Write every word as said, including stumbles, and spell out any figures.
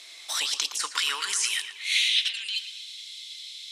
richtig zu priorisieren.